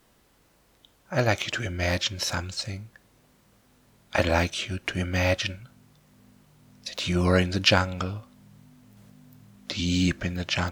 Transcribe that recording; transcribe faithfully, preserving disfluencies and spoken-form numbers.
I'd like you to imagine something. I'd like you to imagine that you are in the jungle, deep in the jungle.